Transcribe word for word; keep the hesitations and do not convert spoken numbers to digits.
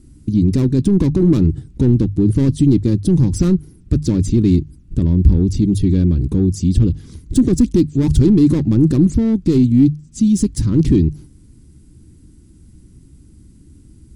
研究嘅中國公民共讀本科專業嘅中學生不在此列。特朗普簽署嘅文告指出，中國積極獲取美國敏感科技與知識產權。